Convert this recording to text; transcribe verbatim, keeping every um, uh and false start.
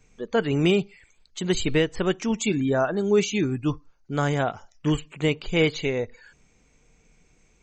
Ta ringmi chinda shibe tseba chuchi liya ane ngwe shi yudu naya dus tune keche